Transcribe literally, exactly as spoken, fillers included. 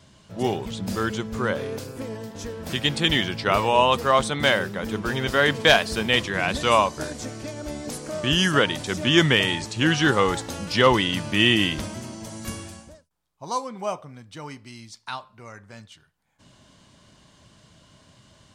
wolves, and birds of prey. He continues to travel all across America to bring you the very best that nature has to offer. Be ready to be amazed. Here's your host, Joey B. Hello and welcome to Joey B's Outdoor Adventure.